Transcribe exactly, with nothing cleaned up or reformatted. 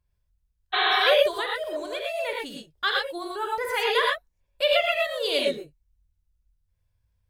আরে তোমার কি মনে নেই নাকি আমি কোন রংটা চাইলাম? এটা কেন নিয়ে এলে?